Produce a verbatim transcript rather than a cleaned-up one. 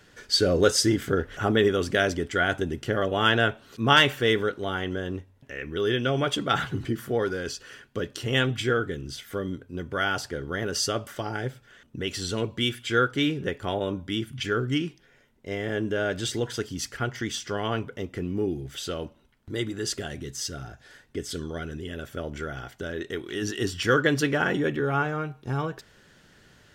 So let's see for how many of those guys get drafted to Carolina. My favorite lineman, I really didn't know much about him before this, but Cam Jurgens from Nebraska ran a sub five, makes his own beef jerky. They call him Beef Jergy, and uh, just looks like he's country strong and can move. So maybe this guy gets uh, gets some run in the N F L draft. Uh, is, is Jurgens a guy you had your eye on, Alex?